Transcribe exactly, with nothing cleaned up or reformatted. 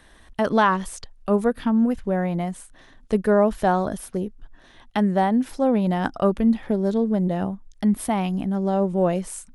At last, overcome with weariness, the girl fell asleep, and then Florina opened her little window and sang in a low voice,